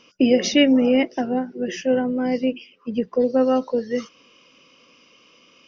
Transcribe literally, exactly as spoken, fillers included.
yashimiye aba bashoramari igikorwa bakoze